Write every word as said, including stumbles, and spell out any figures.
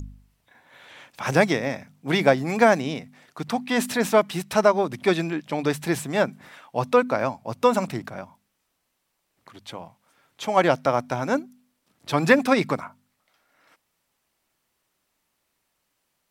만약에 우리가 인간이 그 토끼의 스트레스와 비슷하다고 느껴질 정도의 스트레스면 어떨까요? 어떤 상태일까요? 그렇죠. 총알이 왔다 갔다 하는 전쟁터에 있거나